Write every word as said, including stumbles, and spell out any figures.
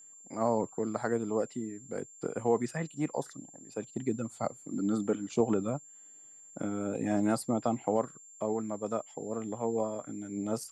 اه كل حاجة دلوقتي بقت، هو بيسهل كتير أصلا، يعني بيسهل كتير جدا ف- ف- بالنسبة للشغل ده. آه يعني أنا سمعت عن حوار أول ما بدأ، حوار اللي هو إن الناس